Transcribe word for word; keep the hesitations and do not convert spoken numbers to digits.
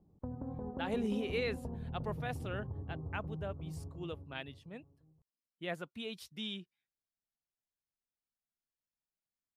Dahil he is a professor at Abu Dhabi School of Management. He has a P H D